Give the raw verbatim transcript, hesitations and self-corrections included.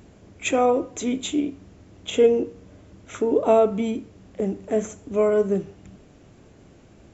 Chao Tzee Cheng, Cheng Foo Ah Bee and S Varathan